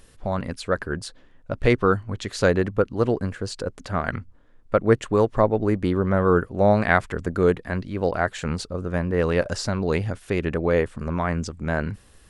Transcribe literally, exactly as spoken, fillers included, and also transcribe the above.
upon its records, a paper which excited but little interest at the time, but which will probably be remembered long after the good and evil actions of the Vandalia Assembly have faded away from the minds of men.